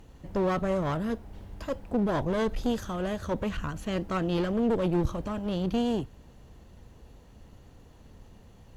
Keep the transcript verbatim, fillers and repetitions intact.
ตัวไปหรอถ้าถ้ากูบอกเลิกพี่เขาแล้วเขาไปหาแฟนตอนนี้แล้วมึงดูอายุเขาตอนนี้ดิ